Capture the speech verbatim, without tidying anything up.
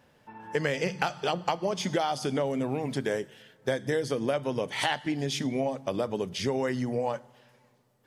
Amen. I, I, I want you guys to know in the room today that there's a level of happiness you want, a level of joy you want.